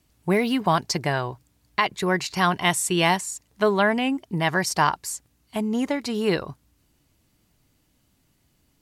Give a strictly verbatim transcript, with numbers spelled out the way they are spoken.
Where you want to go. At Georgetown S C S, the learning never stops, and neither do you.